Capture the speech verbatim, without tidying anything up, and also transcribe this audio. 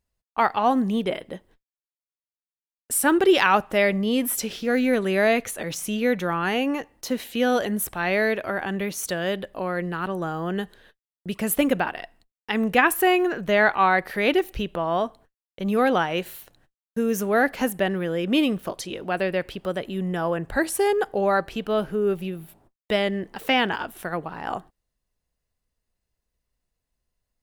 are all needed. Somebody out there needs to hear your lyrics or see your drawing to feel inspired or understood or not alone. Because think about it. I'm guessing there are creative people in your life whose work has been really meaningful to you, whether they're people that you know in person or people who you've been a fan of for a while.